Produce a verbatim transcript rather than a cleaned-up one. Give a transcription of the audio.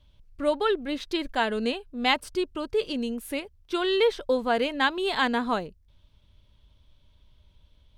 প্রবল বৃষ্টির কারণে ম্যাচটি প্রতি ইনিংসে চল্লিশ ওভারে নামিয়ে আনা হয়।